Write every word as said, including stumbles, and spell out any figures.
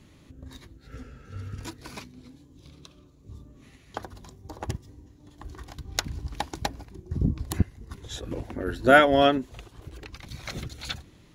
So there's that one.